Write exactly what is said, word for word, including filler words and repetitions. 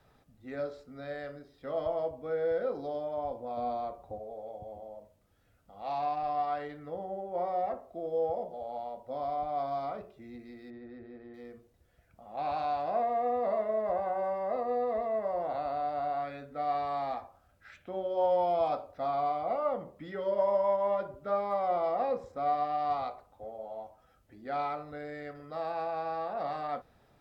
Десным все было вако, ай ну ако баки, ай да что там пьет да садко пьяным на